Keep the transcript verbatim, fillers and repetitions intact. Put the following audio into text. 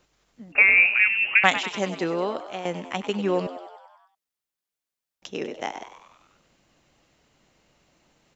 much you can do, and I think you will be okay with that.